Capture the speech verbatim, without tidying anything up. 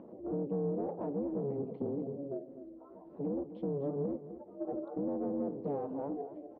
Ndoro aravuga ati ntimukihane n'abanyabyaha